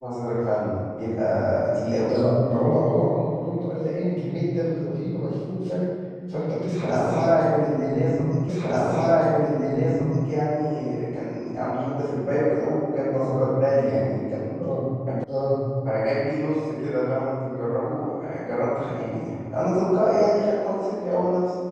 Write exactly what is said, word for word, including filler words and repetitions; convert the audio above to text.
نظرك فعلا بيبقى تقيل قوي. لا ما هو هو المفروض لان كميه دم رهيبه مسفوك، فاهم؟ فانت بتسحب لا بس السحب. بقى ال- اللي هي صديق بتسحب لا بس السحب. بقى ال- اللي هي صديقي يعني كان عنده حد في الباقي وكده، وجاب اه. سكر داري يعني كان اه. اه. فجاب لي نص كده، فاهم؟ قلت نجربه. آه، جربت خ... يعني انا تلقائي يعني خدت نص كده اول نفس.